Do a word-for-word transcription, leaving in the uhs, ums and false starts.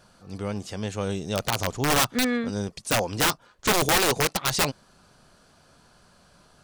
你比如说你前面说要大扫除是吧？嗯，在我们家重活累活大象。